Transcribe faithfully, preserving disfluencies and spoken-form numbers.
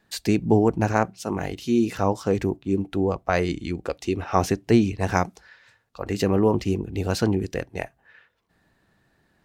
สตีฟ บูธนะครับสมัยที่เขาเคยถูกยืมตัวไปอยู่กับทีม Hull City นะครับก่อนที่จะมาร่วมทีมกับ Newcastle United เนี่ย